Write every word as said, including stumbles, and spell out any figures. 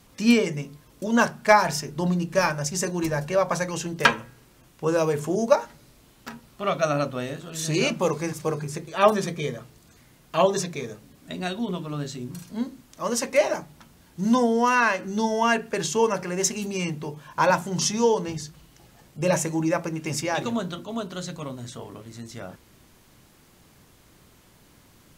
tiene una cárcel dominicana sin seguridad, ¿qué va a pasar con su interno? Puede haber fuga. Pero a cada rato hay eso. Sí, pero, que, pero que se, ¿a dónde se queda? ¿A dónde se queda? En algunos que lo decimos. ¿Mm? ¿A dónde se queda? No hay, no hay personas que le dé seguimiento a las funciones de la seguridad penitenciaria. ¿Y cómo entró, cómo entró ese coronel solo, licenciado?